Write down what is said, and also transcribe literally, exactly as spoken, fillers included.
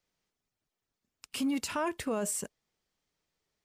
Can you talk to us